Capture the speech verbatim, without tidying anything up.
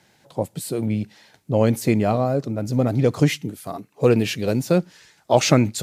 Drauf bist du irgendwie neun, zehn Jahre alt und dann sind wir nach Niederkrüchten gefahren, holländische Grenze. Auch schon